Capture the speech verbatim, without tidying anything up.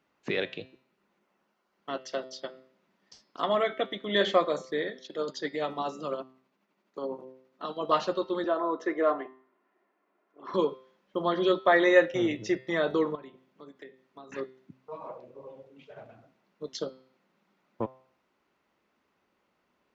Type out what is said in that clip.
এই আর কি। আচ্ছা আচ্ছা, আমারও একটা পিকুলিয়ার শখ আছে, সেটা হচ্ছে গিয়া মাছ ধরা। তো আমার বাসা তো তুমি জানো হচ্ছে গ্রামে। তো সময় সুযোগ পাইলেই আর কি হুম হুম। ছিপ নিয়ে দৌড় মারি নদীতে মাছ ধরতে, বুঝছো?